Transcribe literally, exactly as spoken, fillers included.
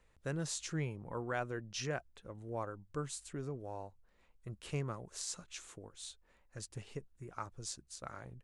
Then a stream, or rather jet, of water burst through the wall and came out with such force as to hit the opposite side.